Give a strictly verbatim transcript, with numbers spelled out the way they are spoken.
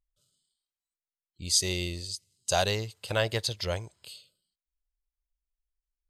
He says, "Daddy, can I get a drink?"